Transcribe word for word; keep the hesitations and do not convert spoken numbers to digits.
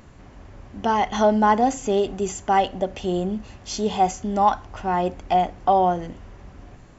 but her mother said despite the pain she has not cried at all